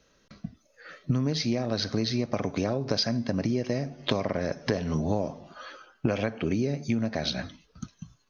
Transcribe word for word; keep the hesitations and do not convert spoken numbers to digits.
Només hi ha l'església parroquial de Santa Maria de Torredemugó, la rectoria i una casa.